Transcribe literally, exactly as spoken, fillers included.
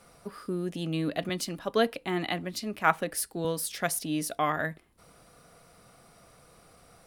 who the new Edmonton Public and Edmonton Catholic Schools trustees are.